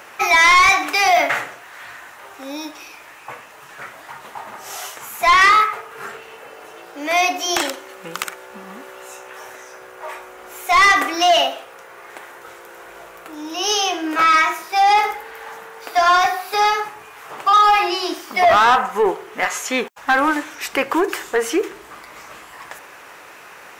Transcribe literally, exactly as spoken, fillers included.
Salade. Samedi. Sablé. Limace. Sauce. Police. Bravo, merci. Allô, je t'écoute, vas-y.